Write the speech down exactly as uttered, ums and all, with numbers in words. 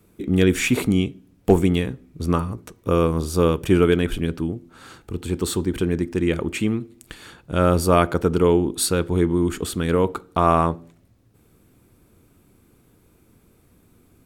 měli všichni povinně znát z přírodovědných předmětů, protože to jsou ty předměty, které já učím. Za katedrou se pohybuju už osmý rok a